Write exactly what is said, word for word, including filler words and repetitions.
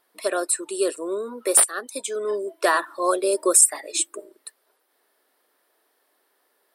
امپراتوری روم به سمت جنوب در حال گسترش بود.